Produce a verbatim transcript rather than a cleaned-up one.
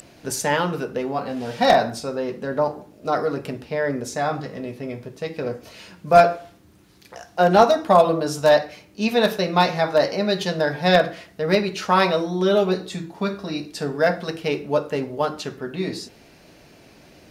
the sound that they want in their head, so they, they're don't, not really comparing the sound to anything in particular. But another problem is that even if they might have that image in their head, they're maybe trying a little bit too quickly to replicate what they want to produce.